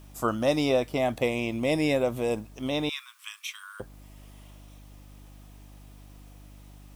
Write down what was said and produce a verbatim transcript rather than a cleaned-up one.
for many a campaign, many an event, many an adventure.